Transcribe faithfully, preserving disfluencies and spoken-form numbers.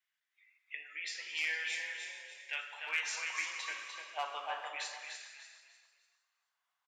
In recent years, the Coisque-Queaton Elementary School